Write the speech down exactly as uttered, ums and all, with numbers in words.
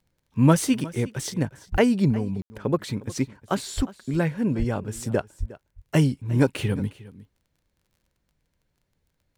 ꯃꯁꯤꯒꯤ ꯑꯦꯞ ꯑꯁꯤꯅ ꯑꯩꯒꯤ ꯅꯣꯡꯃꯒꯤ ꯊꯕꯛꯁꯤꯡ ꯑꯁꯤ ꯑꯁꯨꯛ ꯂꯥꯏꯍꯟꯕ ꯌꯥꯕꯁꯤꯗ ꯑꯩ ꯉꯛꯈꯤꯔꯝꯃꯤ꯫